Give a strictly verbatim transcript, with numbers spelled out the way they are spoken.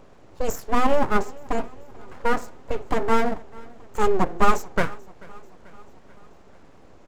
He's very hospitable and the best part.